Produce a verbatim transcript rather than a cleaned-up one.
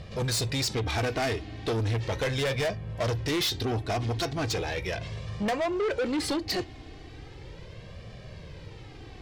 उन्नीस सौ तीस में भारत आए तो उन्हें पकड़ लिया गया और देशद्रोह का मुकदमा चलाया गया। नवंबर उन्नीस सौ छत्तीस